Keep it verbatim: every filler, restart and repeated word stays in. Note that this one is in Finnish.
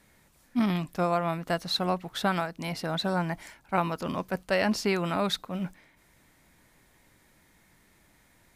Hmm, tuo varmaan mitä tuossa lopuksi sanoit, niin se on sellainen Raamatun opettajan siunaus, kun